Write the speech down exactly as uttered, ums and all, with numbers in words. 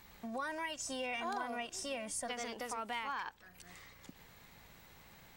one right here and oh. one right here, so doesn't, that it doesn't fall back. Flap.